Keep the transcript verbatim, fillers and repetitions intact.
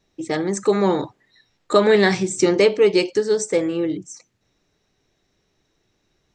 Especializarme es como, como en la gestión de proyectos sostenibles.